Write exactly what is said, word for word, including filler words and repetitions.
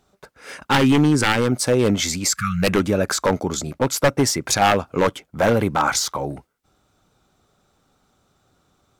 A jiný zájemce, jenž získal nedodělek z konkurzní podstaty, si přál loď velrybářskou.